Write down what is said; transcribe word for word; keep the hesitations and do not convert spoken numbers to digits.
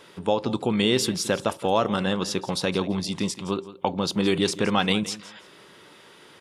volta do começo, de certa forma, né? Você consegue alguns itens, que vo... algumas melhorias permanentes.